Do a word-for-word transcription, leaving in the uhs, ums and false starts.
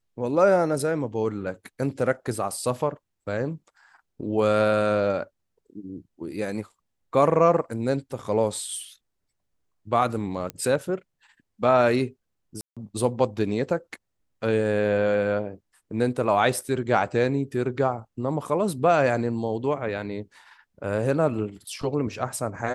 والله انا زي ما بقول لك، انت ركز على السفر، فاهم؟ و و- يعني قرر ان انت خلاص بعد ما تسافر بقى ايه، ظبط دنيتك. اه ان انت لو عايز ترجع تاني ترجع، انما خلاص بقى يعني الموضوع يعني، اه هنا الشغل مش احسن حاجة.